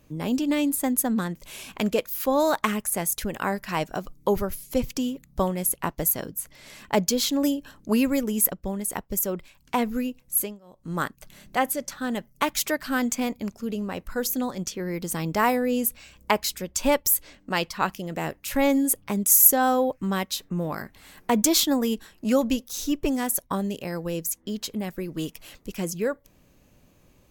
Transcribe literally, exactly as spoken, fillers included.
ninety-nine cents a month and get full access to an archive of over fifty bonus episodes. Additionally, we release a bonus episode every single month. That's a ton of extra content, including my personal interior design diaries, extra tips, my talking about trends, and so much more. Additionally, you'll be keeping us on the airwaves each and every week because you're